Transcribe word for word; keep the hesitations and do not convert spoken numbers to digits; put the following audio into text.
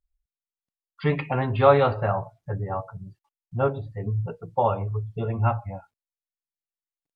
"Drink and enjoy yourself," said the alchemist, noticing that the boy was feeling happier.